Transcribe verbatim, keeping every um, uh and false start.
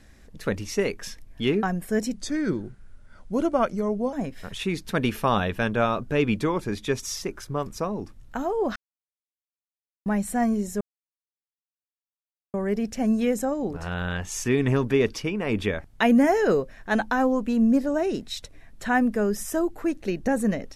twenty-six. You? I'm thirty-two. What about your wife? Uh, she's twenty-five and our baby daughter's just six months old. Oh, my son is already ten years old. Ah, uh, soon he'll be a teenager. I know, and I will be middle-aged. Time goes so quickly, doesn't it?